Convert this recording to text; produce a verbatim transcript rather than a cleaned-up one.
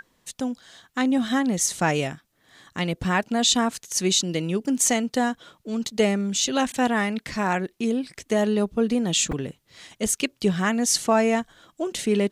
eine Johannisfeier, eine Partnerschaft zwischen dem Jugendcenter und dem Schülerverein Karl Ilk der Leopoldina-Schule. Es gibt Johannisfeuer und viele